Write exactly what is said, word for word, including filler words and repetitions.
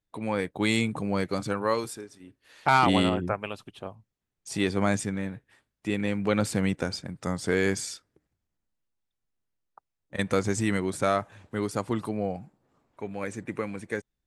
como de Queen, como de Guns N' Roses y, Ah, bueno, y también lo he escuchado. sí, esos manes tienen, tienen buenos temitas, entonces, entonces sí, me gusta, me gusta full como, como ese tipo de música.